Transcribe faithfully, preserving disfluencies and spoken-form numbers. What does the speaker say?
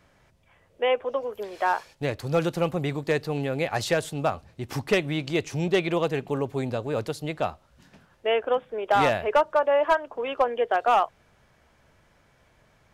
네, 보도국입니다. 네, 도널드 트럼프 미국 대통령의 아시아 순방, 이 북핵 위기의 중대 기로가 될 걸로 보인다고요. 어떻습니까? 네, 그렇습니다. 예. 백악관의 한 고위 관계자가